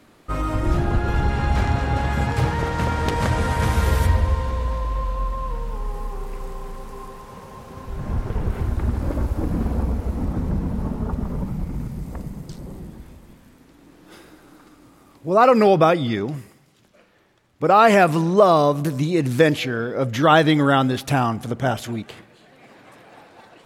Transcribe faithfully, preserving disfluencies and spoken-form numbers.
Well, I don't know about you, but I have loved the adventure of driving around this town for the past week.